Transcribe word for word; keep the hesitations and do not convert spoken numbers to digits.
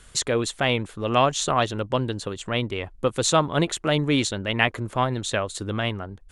Mexico was famed for the large size and abundance of its reindeer, but for some unexplained reason they now confine themselves to the mainland.